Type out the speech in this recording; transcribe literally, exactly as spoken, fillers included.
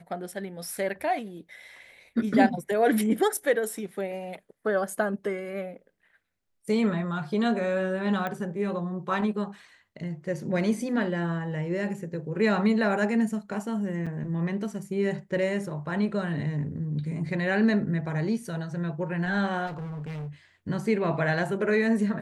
cuando salimos cerca y, y ya nos devolvimos, pero sí fue, fue bastante. Sí, me imagino que deben haber sentido como un pánico. Este, es buenísima la, la idea que se te ocurrió. A mí la verdad que en esos casos de, de momentos así de estrés o pánico, en, que en general me, me paralizo, no se me ocurre nada, como que no sirvo para la supervivencia,